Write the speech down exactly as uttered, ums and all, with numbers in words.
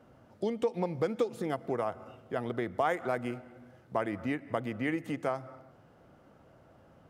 untuk membentuk Singapura yang lebih baik lagi bagi diri kita